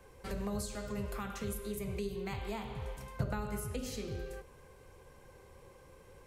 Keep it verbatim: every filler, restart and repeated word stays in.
The most struggling countries isn't being met yet about this issue.